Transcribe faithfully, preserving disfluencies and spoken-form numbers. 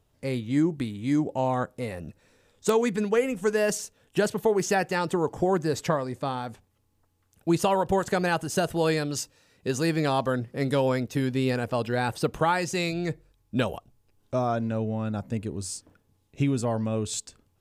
A U B U R N. So we've been waiting for this. Just before we sat down to record this, Charlie five, we saw reports coming out that Seth Williams is leaving Auburn and going to the N F L draft. Surprising no one. Uh, no one. I think it was he was our most